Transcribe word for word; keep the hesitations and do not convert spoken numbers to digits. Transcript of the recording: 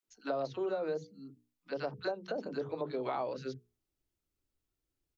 la basura, ves, ves las plantas, entonces como que wow, o sea, es